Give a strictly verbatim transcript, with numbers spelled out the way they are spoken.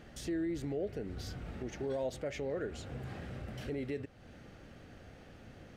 series Moultons, which were all special orders. And he did